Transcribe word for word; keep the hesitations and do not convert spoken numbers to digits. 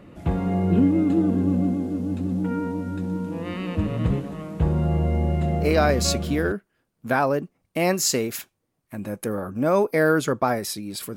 A I is secure, valid, and safe, and that there are no errors or biases for